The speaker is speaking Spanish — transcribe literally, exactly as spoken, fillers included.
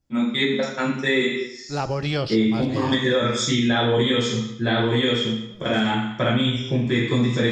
¿no? Que es bastante laborioso, eh, comprometedor, sí, laborioso, laborioso para, para mí cumplir con diferentes